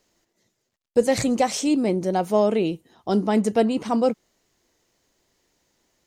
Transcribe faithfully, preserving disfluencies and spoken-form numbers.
Byddech chi'n gallu mynd yna fory, ond mae'n dibynnu pa mor